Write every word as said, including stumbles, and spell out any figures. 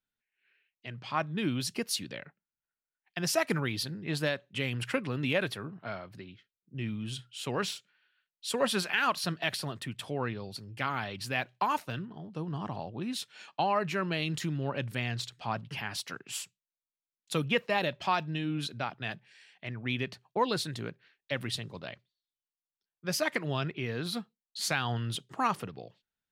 And Pod News gets you there. And the second reason is that James Cridland, the editor of the news source, sources out some excellent tutorials and guides that often, although not always, are germane to more advanced podcasters. So get that at pod news dot net and read it or listen to it every single day. The second one is Sounds Profitable.